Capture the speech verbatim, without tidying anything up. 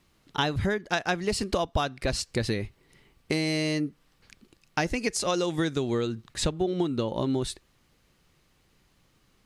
I've heard, I, I've listened to a podcast kasi, and I think it's all over the world. Sa buong mundo, almost